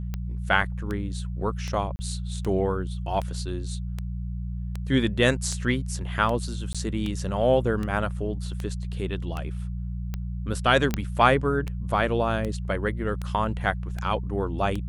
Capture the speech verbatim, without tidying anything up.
in factories, workshops, stores, offices, through the dense streets and houses of cities and all their manifold sophisticated life, must either be fibered, vitalized by regular contact with outdoor light